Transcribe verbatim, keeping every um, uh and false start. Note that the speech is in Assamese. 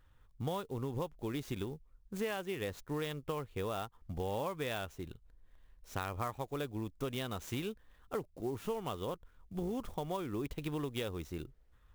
মই অনুভৱ কৰিছিলো যে আজি ৰেষ্টুৰেণ্টৰ সেৱা বৰ বেয়া আছিল। চাৰ্ভাৰসকলে গুৰুত্ব দিয়া নাছিল আৰু কোৰ্ছৰ মাজত বহুত সময় ৰৈ থাকিবলগীয়া হৈছিল।